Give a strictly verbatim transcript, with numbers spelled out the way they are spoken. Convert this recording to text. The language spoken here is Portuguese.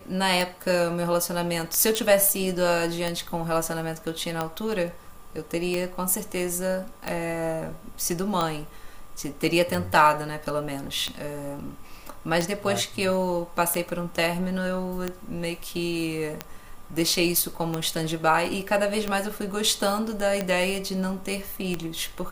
na época, meu relacionamento, se eu tivesse ido adiante com o relacionamento que eu tinha na altura, eu teria com certeza é, sido mãe, teria tentado, né, pelo menos. É, mas depois que eu passei por um término, eu meio que deixei isso como um stand-by, e cada vez mais eu fui gostando da ideia de não ter filhos, porque